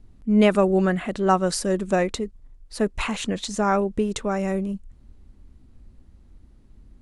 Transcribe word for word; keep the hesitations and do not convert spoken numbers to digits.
Never woman had lover so devoted, so passionate as I will be to Ione.